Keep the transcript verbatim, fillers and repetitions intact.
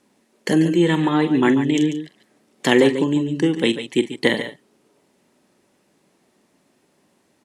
தந்திரமாய் மண்ணில் தலைகுனிந்து வைத்திட்ட